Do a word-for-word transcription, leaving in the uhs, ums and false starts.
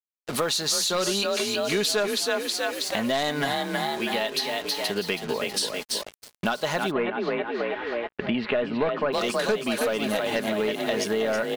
versus Sodi Yusuf, and then we get to the big boys. Not the heavyweight, but these guys look like they could be fighting at heavyweight as they are